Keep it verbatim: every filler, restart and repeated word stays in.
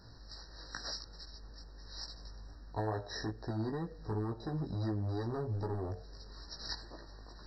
а четыре против Евгена Бро.